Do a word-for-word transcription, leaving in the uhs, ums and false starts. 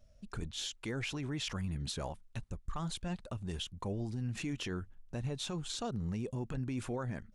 He could scarcely restrain himself at the prospect of this golden future that had so suddenly opened before him.